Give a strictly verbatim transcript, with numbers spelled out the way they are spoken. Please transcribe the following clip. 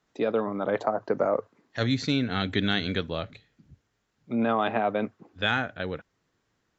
the other one that I talked about. Have you seen uh, Good Night and Good Luck? No, I haven't. That I would